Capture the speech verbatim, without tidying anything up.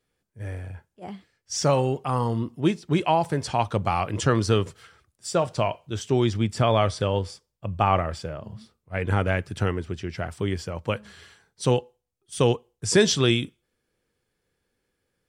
Yeah. Yeah. So um, we we often talk about, in terms of self-talk, the stories we tell ourselves about ourselves, right? And how that determines what you attract for yourself. But so so essentially,